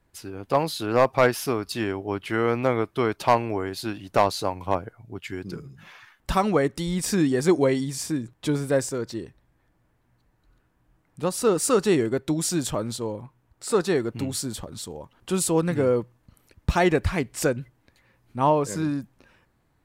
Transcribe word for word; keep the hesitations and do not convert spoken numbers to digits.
是，当时他拍色戒，我觉得那个对汤唯是一大伤害，我觉得、嗯、汤唯第一次也是唯一一次就是在色戒。你知道色色戒有一个都市传说，色戒有一个都市传说、嗯，就是说那个拍的太真，然后是